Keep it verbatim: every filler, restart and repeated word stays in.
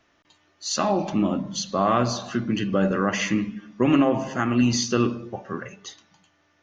Salt mud spas frequented by the Russian Romanov family still operate.